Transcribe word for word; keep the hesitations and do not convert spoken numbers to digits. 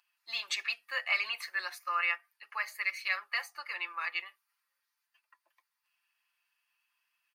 L'incipit è l'inizio della storia e può essere sia un testo che un'immagine.